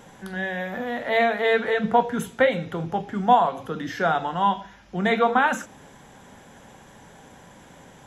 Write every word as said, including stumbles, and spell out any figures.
eh, è, è, è un po' più spento, un po' più morto, diciamo, no? Un Elon Musk